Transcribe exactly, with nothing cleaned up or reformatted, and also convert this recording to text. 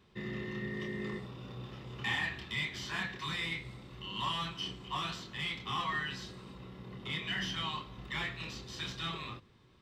At exactly launch plus eight hours, inertial guidance system